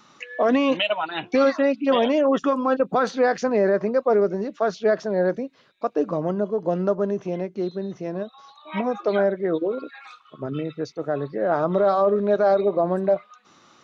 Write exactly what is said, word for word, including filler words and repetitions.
अनि त्यो चाहिँ के भने उसको मैले फर्स्ट रियाक्सन हेरेको थिएँ क्या परिवर्तनजी, फर्स्ट रियाक्सन हेरेको थिएँ, कतै घमण्डको गन्ध पनि थिएन, केही पनि थिएन। म तपाईँहरूकै हो भन्ने त्यस्तो खाले के, हाम्रा अरू नेताहरूको घमण्ड